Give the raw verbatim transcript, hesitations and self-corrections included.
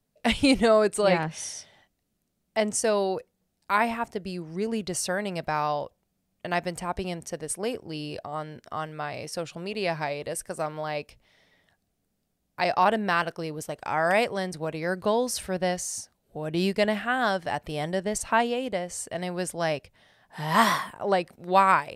You know, it's like, yes. And so I have to be really discerning about, and I've been tapping into this lately on, on my social media hiatus, because I'm like, I automatically was like, all right, Linz, what are your goals for this? What are you going to have at the end of this hiatus? And it was like, ah, like, why?